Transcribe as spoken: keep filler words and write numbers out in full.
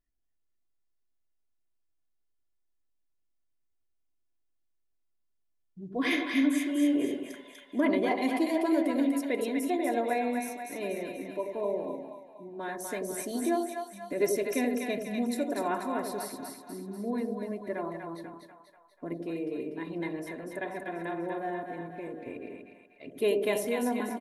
Bueno, sí. Bueno, ya es que ya cuando tienes experiencia ya lo ves eh, un poco más sencillo. Debe ser que, que es mucho trabajo, eso sí, muy, muy trabajoso. Porque imagínate, hacer un traje para una boda, tienes que, que, que, que ha sido la más